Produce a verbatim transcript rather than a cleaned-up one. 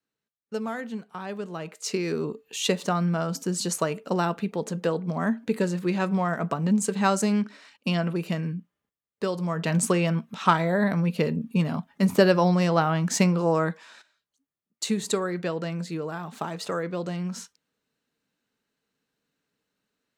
The margin I would like to shift on most is just like allow people to build more, because if we have more abundance of housing and we can build more densely and higher, and we could, you know, instead of only allowing single or two story buildings, you allow five story buildings.